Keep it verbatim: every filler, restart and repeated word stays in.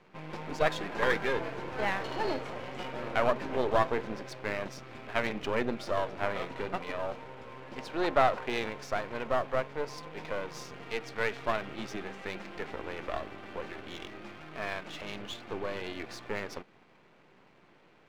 It was actually very good. Yeah. I want people to walk away from this experience having enjoyed themselves and having a good meal. It's really about creating excitement about breakfast because it's very fun and easy to think differently about what you're eating and change the way you experience something.